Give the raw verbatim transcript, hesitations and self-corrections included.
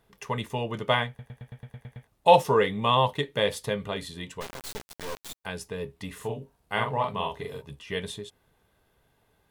twenty-four with a bang, offering market best ten places each way as their default outright market at the Genesis.